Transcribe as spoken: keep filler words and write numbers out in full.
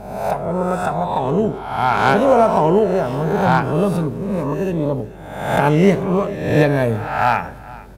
จับมันมาจับมาต่อลูกทีนี้เวลาต่อลูกเนี่ยมันก็จะมันเริ่มสนุกเนี่ยมันก็จะมีระบบการเรียกว่ายังไง